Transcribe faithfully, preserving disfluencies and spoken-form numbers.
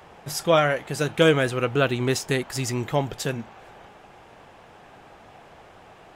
square it, because Gomez would have bloody missed it because he's incompetent.